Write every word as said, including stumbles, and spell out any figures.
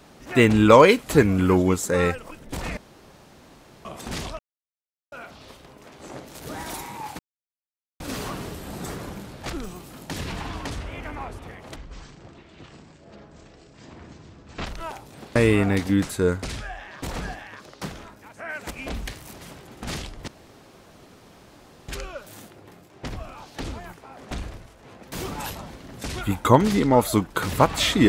den Leuten los, ey? Meine Güte. Wie kommen die immer auf so Quatsch hier?